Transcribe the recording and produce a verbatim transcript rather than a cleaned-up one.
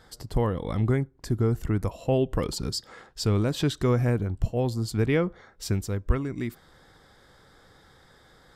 tutorial. I'm going to go through the whole process. So let's just go ahead and pause this video since I brilliantly